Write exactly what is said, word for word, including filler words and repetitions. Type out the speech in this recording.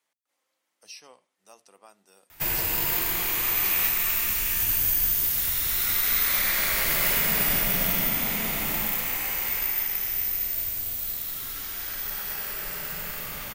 Això, d'altra banda,